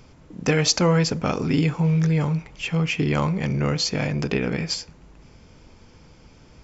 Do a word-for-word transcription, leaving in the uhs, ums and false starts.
There are stories about Lee Hoon Leong, Chow Chee Yong, and Noor Sia in the database.